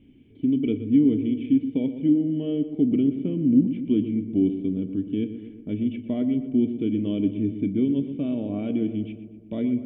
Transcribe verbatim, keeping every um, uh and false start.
Aqui no Brasil, a gente sofre uma cobrança múltipla de imposto, né? Porque a gente paga imposto ali na hora de receber o nosso salário, a gente paga